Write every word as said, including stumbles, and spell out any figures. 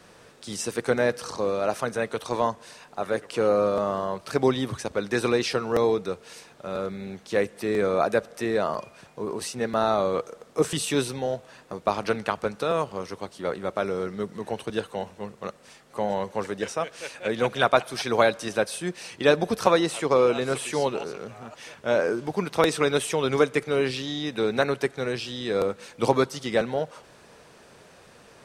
qui s'est fait connaître à la fin des années quatre-vingts avec un très beau livre qui s'appelle Desolation Road, euh, qui a été adapté à, au, au cinéma euh, officieusement par John Carpenter. Je crois qu'il ne va, il va pas le, me, me contredire quand, quand, quand, quand je vais dire ça. Euh, donc il n'a pas touché le royalties là-dessus. Il a beaucoup travaillé sur euh, les notions, de, euh, beaucoup de travaillé sur les notions de nouvelles technologies, de nanotechnologie, euh, de robotique également.